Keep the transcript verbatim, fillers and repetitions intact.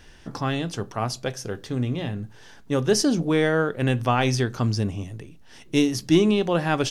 clients or prospects that are tuning in, you know, this is where an advisor comes in handy, is being able to have a